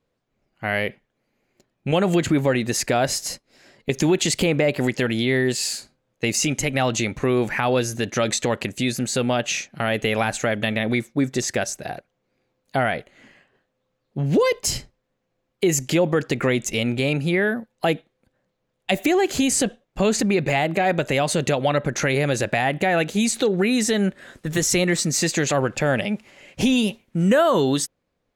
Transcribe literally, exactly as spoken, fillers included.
All right. One of which we've already discussed. If the witches came back every thirty years, they've seen technology improve. How has the drugstore confused them so much? All right. They last drive ninety-nine. We've, we've discussed that. All right. What is Gilbert the Great's end game here? Like, I feel like he's supposed to be a bad guy, but they also don't want to portray him as a bad guy. Like, he's the reason that the Sanderson sisters are returning. He knows